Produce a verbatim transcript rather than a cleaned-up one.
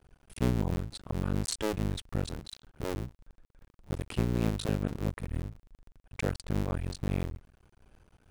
A few moments, a man stood in his presence, who, with a keenly observant look at him, addressed him by his name.